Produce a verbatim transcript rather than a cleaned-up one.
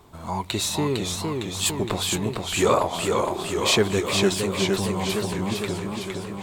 encaissé, encaissé, disproportionné, pior, pior, pior, chef d'accusation, chef de musique.